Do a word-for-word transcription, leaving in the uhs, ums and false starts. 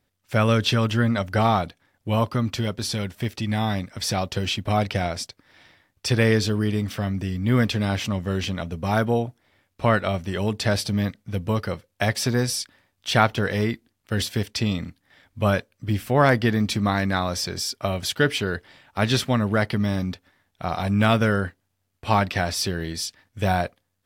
Fellow children of God, welcome to episode fifty-nine of Saltoshi Podcast. Today is a reading from the New International Version of the Bible, part of the Old Testament, the book of Exodus, chapter eight, verse fifteen. But before I get into my analysis of Scripture, I just want to recommend uh, another podcast series that